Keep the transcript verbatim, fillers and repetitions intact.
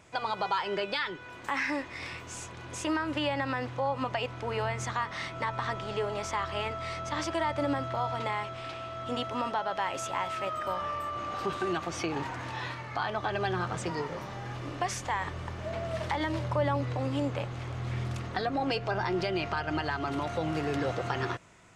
ng mga babaeng ganyan. Ah, si Ma'am Via naman po, mabait po yun. Saka napakagiliw niya sa akin. Saka sigurado naman po ako na hindi po mambababae si Alfred ko. Naku, Sil. Paano ka naman nakakasiguro? Basta, alam ko lang pong hindi. Alam mo, may paraan dyan eh para malaman mo kung niloloko ka ng